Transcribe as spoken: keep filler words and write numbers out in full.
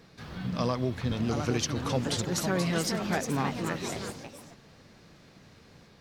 I like walking in a little village called Compton. The Surrey Hills of Craigmore.